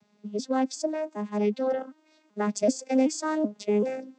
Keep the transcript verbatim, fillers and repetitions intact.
His wife Samantha had a daughter, Mattis, and a son, Junior.